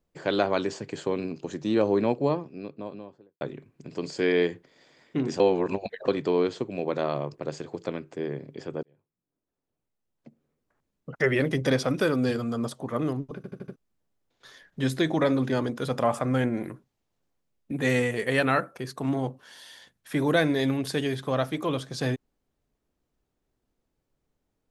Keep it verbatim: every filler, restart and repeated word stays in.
dejar las balizas que son positivas o inocuas, no, no, no es necesario. Entonces, Mm. desarrollo por números y todo eso como para, para hacer justamente esa tarea. Qué bien, qué interesante dónde, dónde andas currando. Yo estoy currando últimamente, o sea, trabajando en de A and R, que es como figura en, en un sello discográfico los que se